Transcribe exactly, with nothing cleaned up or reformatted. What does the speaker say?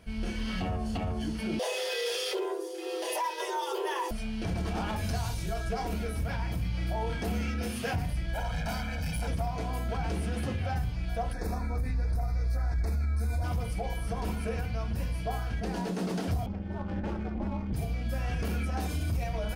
You too. I'm not your darkest back. Old queen is that. Morning on the lease is all on wax. It's a fact. Don't you humble me to call the track. Two hours, four songs in the mix. Fine, man. Coming out the ball. Boom, bang, attack. Yeah, well,